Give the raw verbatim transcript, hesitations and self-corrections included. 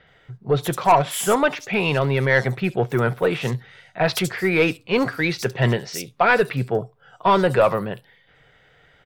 was to cause so much pain on the American people through inflation as to create increased dependency by the people on the government